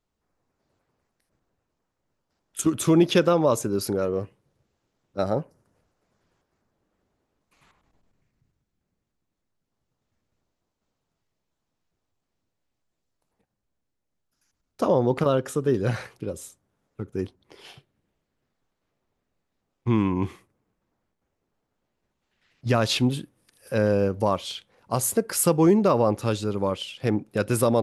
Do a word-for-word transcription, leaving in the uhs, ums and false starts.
Tu- Turnike'den bahsediyorsun galiba. Aha. Tamam, o kadar kısa değil ya. Biraz. Çok değil. Hmm. Ya şimdi e, var. Aslında kısa boyun da avantajları var. Hem ya dezavantajları